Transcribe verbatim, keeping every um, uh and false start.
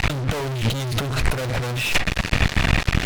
Cudowny duch, pragnąć